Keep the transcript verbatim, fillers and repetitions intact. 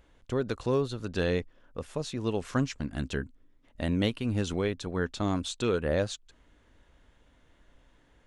Toward the close of the day, a fussy little Frenchman entered, and making his way to where Tom stood, asked,